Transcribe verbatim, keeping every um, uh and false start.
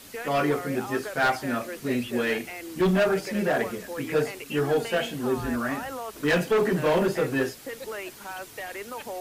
audio from the disc fast enough, please wait. You'll never see that again because your whole session lives in RAM. The unspoken bonus of this